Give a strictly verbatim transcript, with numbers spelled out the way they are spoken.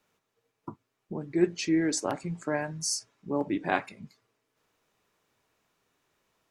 When good cheer is lacking friends, we'll be packing.